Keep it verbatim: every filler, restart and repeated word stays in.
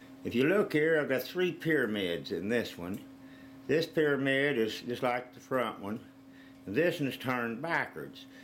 If you look here, I've got three pyramids in this one. This pyramid is just like the front one. This one is turned backwards.